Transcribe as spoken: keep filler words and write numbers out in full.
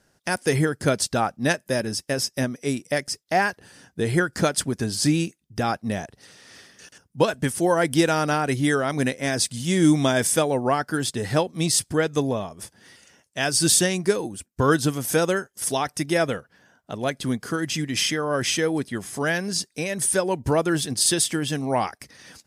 at the haircuts dot net. That is S M A X at the haircuts with a Z dot net. But before I get on out of here, I'm going to ask you, my fellow rockers, to help me spread the love. As the saying goes, birds of a feather flock together. I'd like to encourage you to share our show with your friends and fellow brothers and sisters in rock.